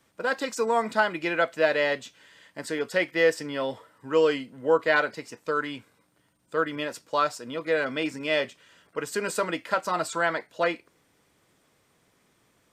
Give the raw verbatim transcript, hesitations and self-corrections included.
But that takes a long time to get it up to that edge. And so you'll take this and you'll really work out. It takes you thirty, thirty minutes plus, and you'll get an amazing edge. But as soon as somebody cuts on a ceramic plate,